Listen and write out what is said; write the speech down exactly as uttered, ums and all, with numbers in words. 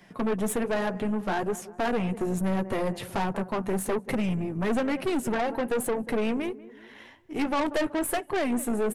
Como eu disse, ele vai abrindo vários parênteses, né? Até de fato acontecer o crime. Mas é meio que isso, vai acontecer um crime e vão ter consequências.